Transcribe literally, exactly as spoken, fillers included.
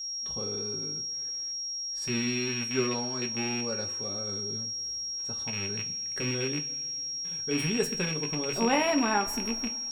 Euh, c'est violent et beau à la fois. Euh, ça ressemble à la vie. Comme la vie. Euh, Julie, est-ce que tu avais une recommandation ? Ouais, moi, alors c'est beaucoup